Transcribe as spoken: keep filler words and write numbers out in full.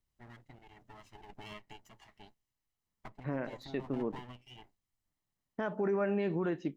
পরিবারকে নিয়ে তো আসলে ঘোরার একটা ইচ্ছা থাকেই। আপনি কি হ্যাঁ, গিয়েছেন সে তো কখনো বটে। পরিবারকে নিয়ে? হ্যাঁ, পরিবার নিয়ে ঘুরেছি।